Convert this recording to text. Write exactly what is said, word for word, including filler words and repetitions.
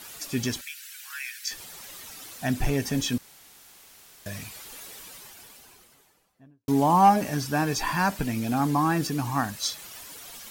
is to just be quiet and pay attention. And as long as that is happening in our minds and hearts,